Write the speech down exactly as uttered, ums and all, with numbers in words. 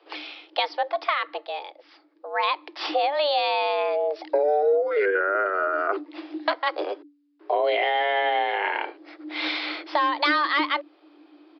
Guess what the topic is? Reptilians. Oh, yeah. Oh, yeah. So now I, I'm